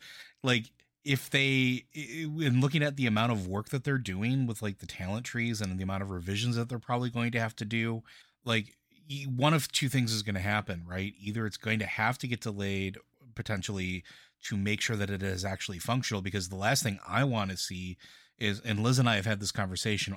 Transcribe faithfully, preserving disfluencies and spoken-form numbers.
like if they, in looking at the amount of work that they're doing with like the talent trees and the amount of revisions that they're probably going to have to do, like one of two things is going to happen, right? Either it's going to have to get delayed potentially to make sure that it is actually functional, because the last thing I want to see is, and Liz and I have had this conversation